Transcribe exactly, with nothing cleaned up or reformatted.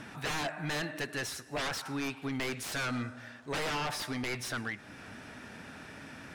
That meant that this last week we made some layoffs, we made some re-